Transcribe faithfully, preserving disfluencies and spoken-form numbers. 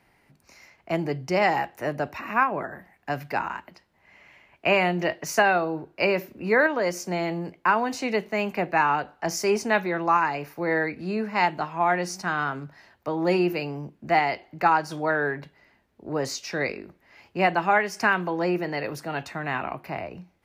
and the depth of the power of God. And so if you're listening, I want you to think about a season of your life where you had the hardest time believing that God's word was true. You had the hardest time believing that it was going to turn out okay.